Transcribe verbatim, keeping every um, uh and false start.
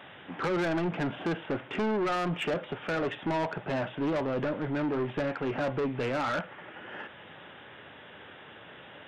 The programming consists of two ROM chips of fairly small capacity, although I don't remember exactly how big they are.